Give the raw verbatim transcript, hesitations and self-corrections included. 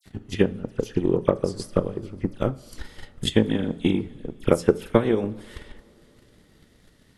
ziemia, czyli łopata została już wbita w ziemię i prace trwają.